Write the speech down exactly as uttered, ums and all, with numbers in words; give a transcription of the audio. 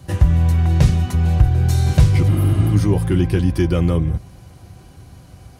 Je veux toujours que les qualités d'un homme